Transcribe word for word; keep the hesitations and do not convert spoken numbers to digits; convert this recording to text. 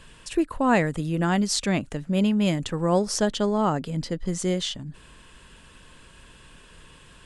It requires the united strength of many men to roll such a log into position.